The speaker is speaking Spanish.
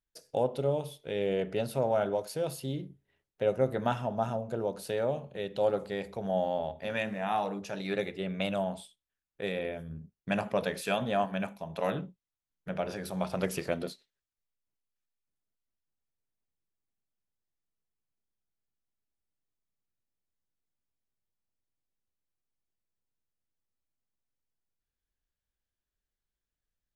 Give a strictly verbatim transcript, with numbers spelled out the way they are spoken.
Otros, eh, pienso, bueno, el boxeo sí, pero creo que más o más aún que el boxeo, eh, todo lo que es como M M A o lucha libre que tiene menos, eh, menos protección, digamos, menos control, me parece que son bastante exigentes.